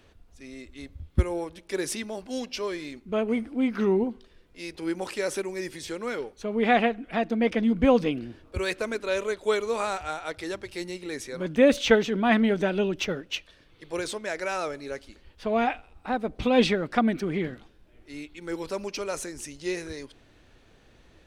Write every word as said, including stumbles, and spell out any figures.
Sí, y, pero crecimos mucho y, but we, we grew. Y tuvimos que hacer un edificio nuevo. So we had, had to make a new building. Pero esta me trae recuerdos a, a, a aquella pequeña iglesia, ¿no? But this church reminds me of that little church. Y por eso me agrada venir aquí. So I, I have a pleasure of coming to here. Y, y me gusta mucho la sencillez de